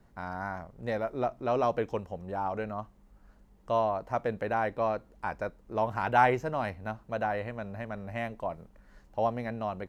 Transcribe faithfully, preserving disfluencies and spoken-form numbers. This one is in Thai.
อ่าเนี่ยแล้วแล้วเราเป็นคนผมยาวด้วยเนาะก็ถ้าเป็นไปได้ก็อาจจะลองหาไดซะหน่อยเนาะมาไดให้มันให้มันแห้งก่อนเพราะว่าไม่งั้นนอนไป